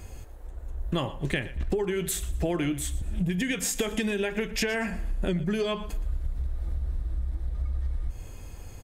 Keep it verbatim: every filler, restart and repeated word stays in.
No, okay. Poor dudes, poor dudes. Did you get stuck in the electric chair and blew up?